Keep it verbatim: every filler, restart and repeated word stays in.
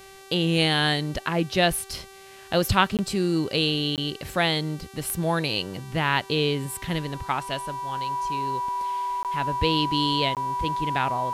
And I just, I was talking to a friend this morning that is kind of in the process of wanting to have a baby and thinking about all of